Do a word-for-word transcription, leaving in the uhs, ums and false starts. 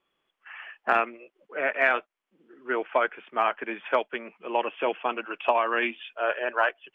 Um, our real focus market is helping a lot of self-funded retirees uh, and rates